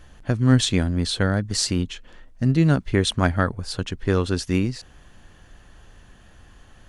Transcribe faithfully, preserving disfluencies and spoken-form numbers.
Have mercy on me, sir, I beseech, and do not pierce my heart with such appeals as these.